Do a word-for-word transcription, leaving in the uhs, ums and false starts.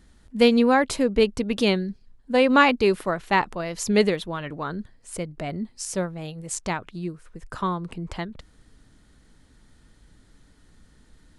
Then you are too big to begin, though you might do for a fat boy if Smithers wanted one, said Ben, surveying the stout youth with calm contempt.